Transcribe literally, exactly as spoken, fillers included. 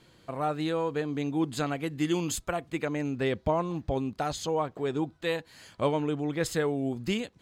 Ràdio, benvinguts en aquest dilluns pràcticament de pont, pontasso, aqueducte, o com li volguéssiu dir,